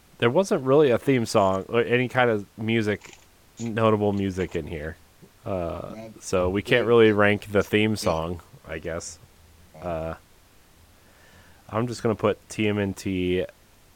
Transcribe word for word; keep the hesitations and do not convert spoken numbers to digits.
There wasn't really a theme song or any kind of music, notable music in here. Uh, so we can't really rank the theme song, I guess. Uh, I'm just going to put T M N T